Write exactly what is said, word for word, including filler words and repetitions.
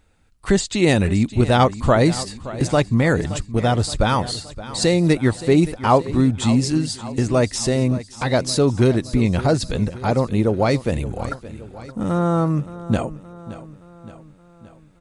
Christianity without Christ is like marriage without a spouse. Saying that your faith outgrew Jesus is like saying, I got so good at being a husband, I don't need a wife anymore. Um, no.